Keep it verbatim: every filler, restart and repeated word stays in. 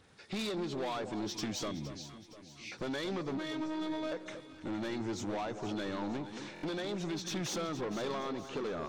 he and his wife and his two sons. The name of the man was Elimelech, and the name of his wife was Naomi, and the names of his two sons were Mahlon and Chilion.